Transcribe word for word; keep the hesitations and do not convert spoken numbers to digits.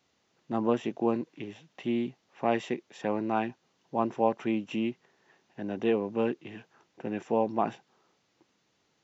Number Sequence is T five six seven nine one four three G and date of birth is twenty four March